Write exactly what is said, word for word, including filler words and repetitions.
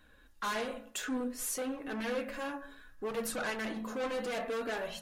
I, To Sing America wurde zu einer Ikone der Bürgerrechte.